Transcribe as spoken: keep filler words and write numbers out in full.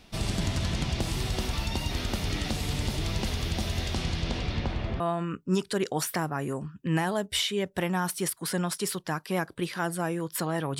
Um, niektorí ostávajú. Najlepšie pre nás tie skúsenosti sú také, ak prichádzajú celé rodiny.